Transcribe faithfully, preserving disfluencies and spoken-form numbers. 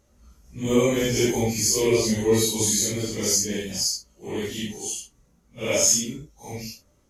Nuevamente conquistó las mejores posiciones brasileñas por equipos. Brasil